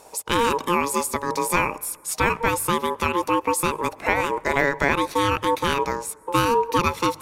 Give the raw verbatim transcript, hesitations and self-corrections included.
And irresistible desserts. Start by saving thirty-three percent with Prime, butter, body care, and candles. Then get a fifty